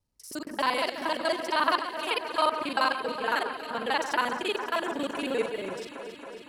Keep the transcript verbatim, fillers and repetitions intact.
सुखदायक हरदम चाहक एक कप पीबाक उपरांत हमरा शांतिक अनुभूति होइत अछि।